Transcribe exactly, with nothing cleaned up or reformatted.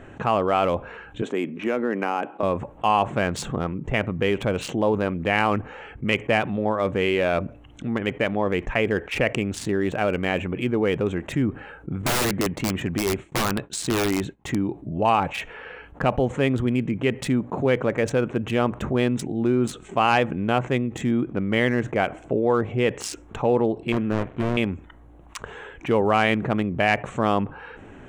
Colorado, just a juggernaut of offense. Um, Tampa Bay try to slow them down, make that more of a uh, make that more of a tighter checking series, I would imagine. But either way, those are two very good teams. Should be a fun series to watch. Couple things we need to get to quick. Like I said at the jump, Twins lose five nothing to the Mariners. Got four hits total in that game. Joe Ryan coming back from